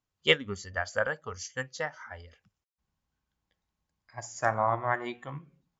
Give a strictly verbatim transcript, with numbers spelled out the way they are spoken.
Kelgusi darslarda ko'rishguncha xayr. Assalomu alaykum.